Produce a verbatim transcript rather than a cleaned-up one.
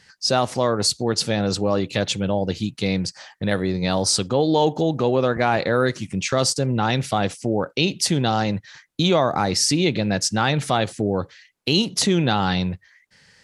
South Florida sports fan as well. You catch him at all the Heat games and everything else. So go local, go with our guy, Eric. You can trust him. nine five four, eight two nine, E R I C. Again, that's nine five four, eight two nine,